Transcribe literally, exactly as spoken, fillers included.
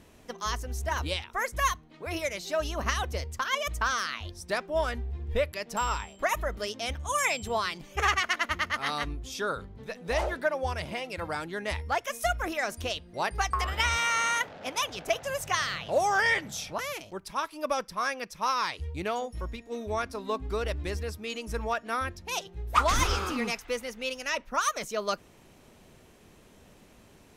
Some awesome stuff. Yeah. First up, we're here to show you how to tie a tie. Step one, pick a tie. Preferably an orange one. um, sure. Th then you're gonna wanna hang it around your neck. Like a superhero's cape. What? But da da da! And then you take to the sky. Orange! What? We're talking about tying a tie. You know, for people who want to look good at business meetings and whatnot. Hey, fly into your next business meeting and I promise you'll look